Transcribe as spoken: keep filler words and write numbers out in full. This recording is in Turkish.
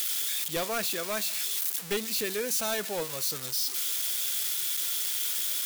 yavaş yavaş belli şeylere sahip olmasınız.